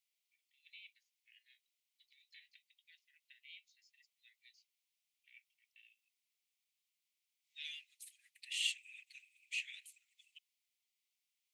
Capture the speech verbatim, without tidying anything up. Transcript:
اتفرجتش، مش عارف.